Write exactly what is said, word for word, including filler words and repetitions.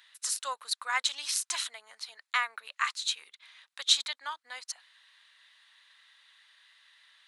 The stork was gradually stiffening into an angry attitude, but she did not notice.